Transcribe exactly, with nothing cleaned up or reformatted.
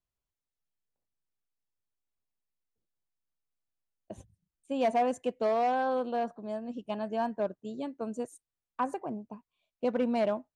Sí, ya sabes que todas las comidas mexicanas llevan tortilla, entonces haz de cuenta que primero